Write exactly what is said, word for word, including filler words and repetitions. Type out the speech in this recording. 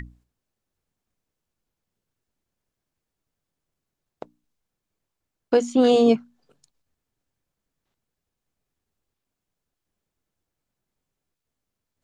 Pues sí,